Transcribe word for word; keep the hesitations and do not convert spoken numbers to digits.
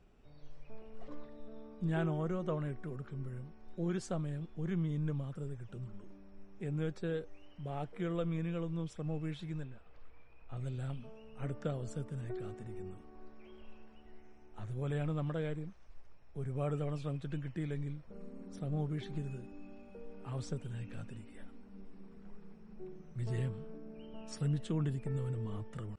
ഞാൻ ഓരോ തവണ ഇട്ട് കൊടുക്കുമ്പോഴും ഒരു സമയം ഒരു മീനിന് മാത്രമേ കിട്ടുന്നുള്ളൂ. എന്ന് വെച്ച് ബാക്കിയുള്ള മീനുകളൊന്നും ശ്രമം ഉപേക്ഷിക്കുന്നില്ല. അതെല്ലാം അടുത്ത അവസരത്തിനായി കാത്തിരിക്കുന്നു. അതുപോലെയാണ് നമ്മുടെ കാര്യം. ഒരുപാട് തവണ ശ്രമിച്ചിട്ടും കിട്ടിയില്ലെങ്കിൽ ശ്രമം ഉപേക്ഷിക്കരുത്. അവസരത്തിനായി കാത്തിരിക്കുക. വിജയം ശ്രമിച്ചുകൊണ്ടിരിക്കുന്നവന് മാത്രമാണ്.